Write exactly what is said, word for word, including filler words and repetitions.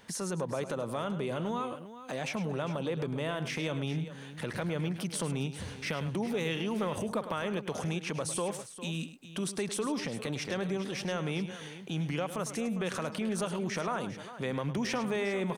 הכנס הזה בבית הלבן בינואר, היה שם אולם מלא במאה אנשי ימין, חלקם ימין קיצוני, שעמדו והריעו ומחאו כפיים לתוכנית שבסוף היא two state solution, כן, היא שתי מדינות לשני עמים, עם בירה פלסטינית בחלקים ממזרח ירושלים, והם עמדו שם ומחאו